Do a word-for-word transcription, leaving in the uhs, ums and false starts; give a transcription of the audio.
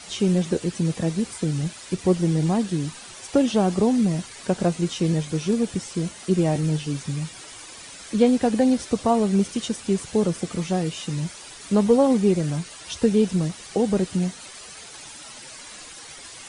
Различие между этими традициями и подлинной магией столь же огромное, как различие между живописью и реальной жизнью. Я никогда не вступала в мистические споры с окружающими, но была уверена, что ведьмы, оборотни